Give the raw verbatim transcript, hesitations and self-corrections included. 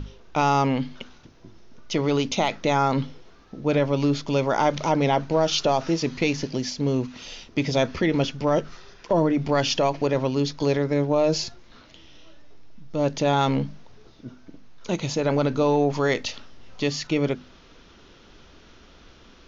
um, to really tack down whatever loose glitter. I, I mean, I brushed off. These are basically smooth because I pretty much br already brushed off whatever loose glitter there was. But um, like I said, I'm going to go over it, just give it a